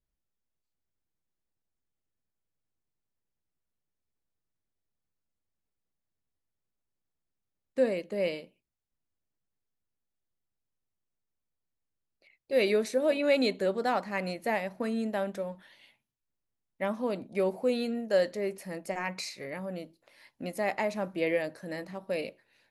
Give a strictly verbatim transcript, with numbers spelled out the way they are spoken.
对对对，有时候因为你得不到他，你在婚姻当中，然后有婚姻的这一层加持，然后你你再爱上别人，可能他会。